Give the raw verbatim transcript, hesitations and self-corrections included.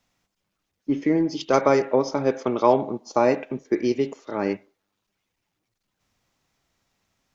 Sie fühlen sich dabei außerhalb von Raum und Zeit und für ewig frei.